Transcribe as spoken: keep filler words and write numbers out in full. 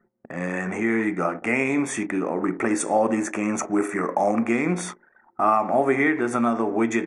And here you got games. You could replace all these games with your own games. Um, over here, there's another widget